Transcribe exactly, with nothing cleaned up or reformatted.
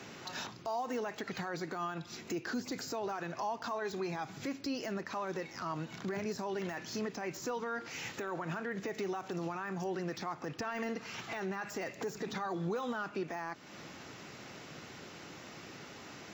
All the electric guitars are gone. The acoustics sold out in all colors. We have fifty in the color that um, Randy's holding, that hematite silver. There are one hundred fifty left in the one I'm holding, the chocolate diamond, and that's it. This guitar will not be back.